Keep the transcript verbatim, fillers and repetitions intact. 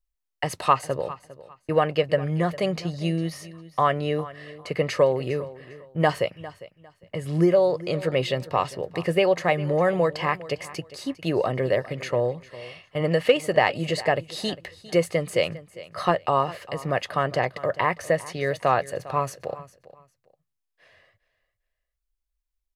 as possible. You want to give them nothing to use on you to control you. Nothing. As little information as possible, because they will try more and more tactics to keep you under their control. And in the face of that, you just got to keep distancing, cut off as much contact or access to your thoughts as possible.